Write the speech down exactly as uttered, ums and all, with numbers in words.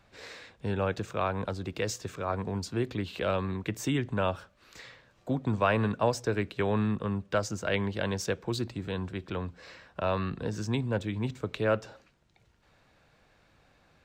Die Leute fragen, also die Gäste fragen uns wirklich ähm, gezielt nach guten Weinen aus der Region und das ist eigentlich eine sehr positive Entwicklung. Ähm, es ist nicht, natürlich nicht verkehrt,